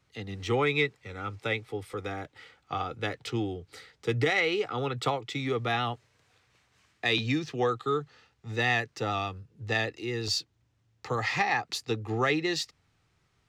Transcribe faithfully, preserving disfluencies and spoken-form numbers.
and enjoying it, and I'm thankful for that, uh, that tool. Today, I want to talk to you about a youth worker that um, that is perhaps the greatest